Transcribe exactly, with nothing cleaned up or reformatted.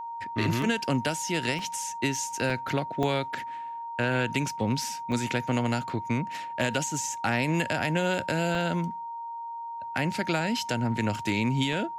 mhm. Infinite und das hier rechts ist äh, Clockwork äh, Dingsbums. Muss ich gleich mal nochmal nachgucken. Äh, das ist ein, äh, eine, ähm, ein Vergleich. Dann haben wir noch den hier.